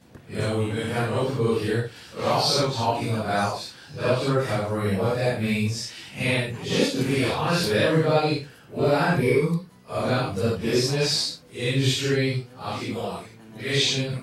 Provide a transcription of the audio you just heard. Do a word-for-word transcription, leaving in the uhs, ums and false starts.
You know, we've been kind of wrote the book here, but also talking about Delta recovery and what that means. And just to be honest with everybody, what I knew about the business, industry, I'll keep going, mission,